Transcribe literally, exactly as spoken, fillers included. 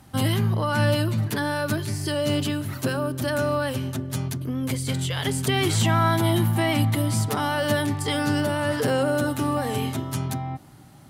Why you never said you felt that way? I guess you're trying to stay strong and fake a smile until I look away.